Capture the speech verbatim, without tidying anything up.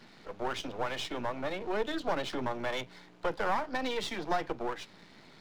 Abortion's one issue among many. Well, it is one issue among many, but there aren't many issues like abortion.